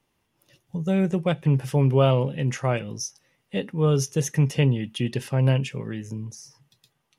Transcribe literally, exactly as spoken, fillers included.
Although the weapon performed well in trials, it was discontinued due to financial reasons.